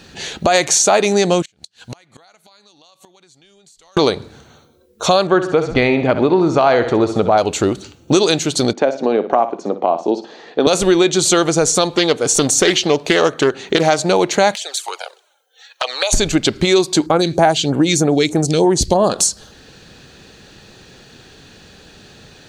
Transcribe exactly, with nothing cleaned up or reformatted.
by exciting the emotions, by gratifying the love for what is new and startling. Converts thus gained have little desire to listen to Bible truth, little interest in the testimony of prophets and apostles. Unless a religious service has something of a sensational character, it has no attractions for them. A message which appeals to unimpassioned reason awakens no response.